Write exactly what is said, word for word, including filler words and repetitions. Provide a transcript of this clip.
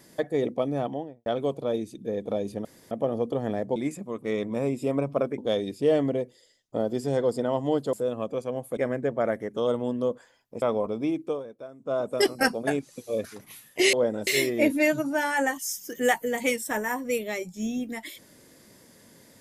que el pan de jamón es algo tradici- de tradicional para nosotros en la época felices, porque el mes de diciembre es práctica de diciembre, donde dices que cocinamos mucho, entonces nosotros somos prácticamente para que todo el mundo está gordito de tanta, tanta comida y todo eso. Bueno, Es sí, verdad, las, la- las ensaladas de gallina.